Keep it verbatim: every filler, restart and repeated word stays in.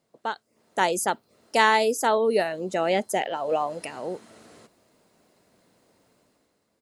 北第十街收養左一隻流浪狗